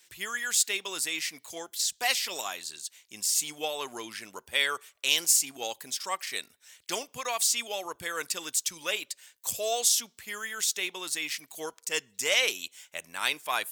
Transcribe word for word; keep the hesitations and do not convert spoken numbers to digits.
Superior Stabilization Corp specializes in seawall erosion repair and seawall construction. Don't put off seawall repair until it's too late. Call Superior Stabilization Corp today at nine five